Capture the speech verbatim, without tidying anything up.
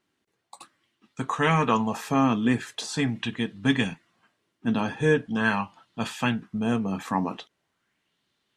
The crowd on the far left seemed to get bigger, and I heard now a faint murmur from it.